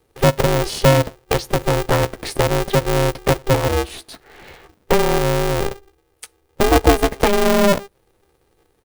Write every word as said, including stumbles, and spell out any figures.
para preencher esta vontade que está dentro de mim de partilhar isto. Um, uma coisa que tenho